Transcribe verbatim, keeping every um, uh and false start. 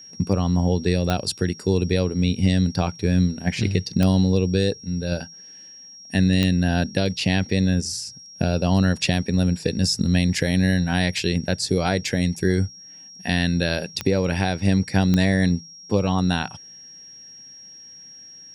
and put on the whole deal. That was pretty cool to be able to meet him and talk to him and actually mm-hmm. get to know him a little bit. And uh, and then uh, Doug Champion is uh, the owner of Champion Living Fitness and the main trainer, and I actually that's who I trained through. And uh, to be able to have him come there and put on that